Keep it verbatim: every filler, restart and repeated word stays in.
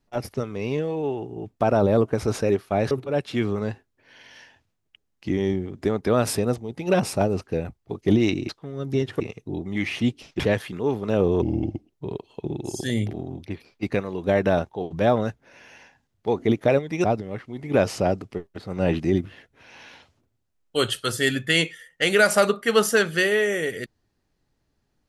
também o, o paralelo que essa série faz corporativo, né? Que tem, tem umas cenas muito engraçadas, cara. Porque ele com um ambiente. O Milchick, o chefe novo, né? O, o, Sim. o, o que fica no lugar da Colbel, né? Pô, aquele cara é muito engraçado, eu acho muito engraçado o personagem dele, bicho. Pô, tipo assim, ele tem. É engraçado porque você vê.